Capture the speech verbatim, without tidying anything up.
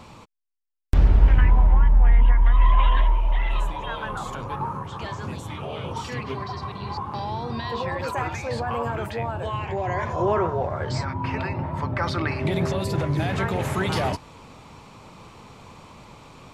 nine one one, what is your emergency? Security forces would use all measures. The world is actually running out of water. Water. Water wars. We are killing for gasoline. Getting close to the magical freakout.